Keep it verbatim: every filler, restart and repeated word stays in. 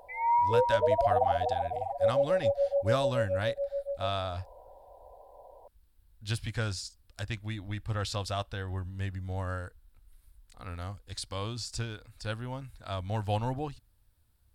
let that be part of my identity. And I'm learning. We all learn, right? Uh, just because I think we, we put ourselves out there, we're maybe more, I don't know, exposed to, to everyone, uh, more vulnerable.